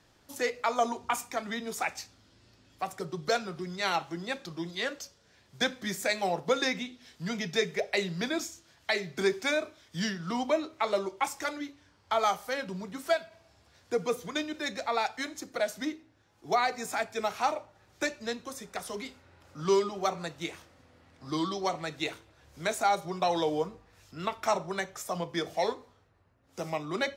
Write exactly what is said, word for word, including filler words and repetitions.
c'est alalu askan wi ñu sàcc parce que du benn du ñaar du ñett du ñeent depuis Senghor ba léegi ñu ngi dégg ay ministre ay directeur yuy luubal alalu askan wi à la fin du mujj fen te bés bu ne ñu dégg à la une ci presse bi waa ji sàcc na xar tëj nañ ko ci kaso gi loolu war na jeex loolu war na jeex message bu ndaw la woon naqar bu nekk sama biir xol te man lu nekk